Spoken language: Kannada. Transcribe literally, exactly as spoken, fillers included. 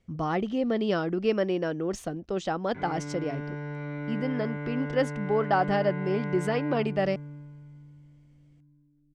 ಬಾಡಿಗೆ ಮನೆಯ ಅಡುಗೆ ಮನೆನ ನೋಡ್ ಸಂತೋಷ ಮತ್ ಆಶ್ಚರ್ಯ ಆಯ್ತು. ಇದನ್ ನನ್ ಪಿಂಟ್ರೆಸ್ಟ್ ಬೋರ್ಡ್ ಆಧಾರದ್ ಮೇಲ್ ಡಿಸೈನ್ ಮಾಡಿದಾರೆ.